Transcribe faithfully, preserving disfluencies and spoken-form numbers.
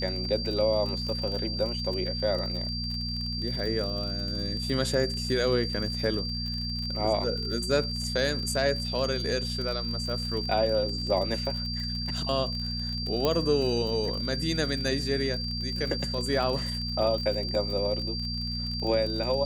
يعني بجد اللي هو مصطفى غريب ده مش طبيعي فعلا يعني. دي حقيقة يعني في مشاهد كتير قوي كانت حلوة اه بالذات بالذات فاهم ساعة حوار القرش ده لما سافروا. ايوه الزعنفة. اه وبرضه مدينة من نيجيريا دي كانت فظيعة. اه كانت جامدة برضه. واللي هو